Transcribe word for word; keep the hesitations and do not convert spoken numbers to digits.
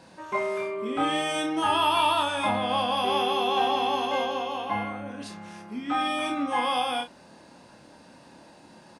In my eyes, in my